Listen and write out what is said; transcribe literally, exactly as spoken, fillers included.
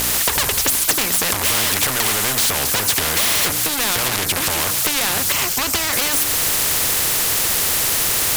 Use it. Right, they come in with an insult. That's good. Yeah. That'll get you far. Yeah. Well, there is...